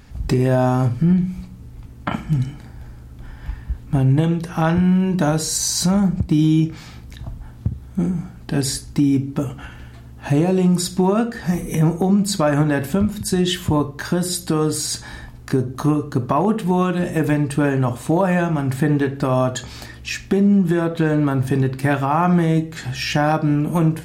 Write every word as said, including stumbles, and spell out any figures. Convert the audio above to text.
Der hm, man nimmt an, dass die, dass die Herlingsburg um zweihundertfünfzig vor Christus ge gebaut wurde, eventuell noch vorher. Man findet dort Spinnwirteln, man findet Keramik, Scherben und